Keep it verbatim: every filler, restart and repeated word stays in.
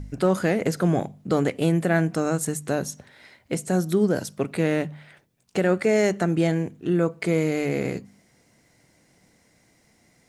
antoje, es como donde entran todas estas, estas dudas, porque creo que también lo que